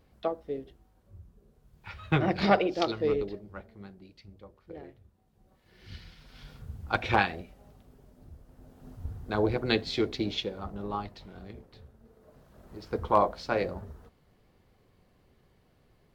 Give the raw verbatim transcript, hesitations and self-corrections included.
Dog food. I can't eat dog Slim food. Brother wouldn't recommend eating dog food. No. Okay. Now we have noticed your T-shirt on a lighter note. It's the Clark sale.